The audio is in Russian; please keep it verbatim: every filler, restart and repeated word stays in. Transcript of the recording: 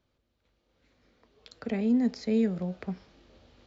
краина це європа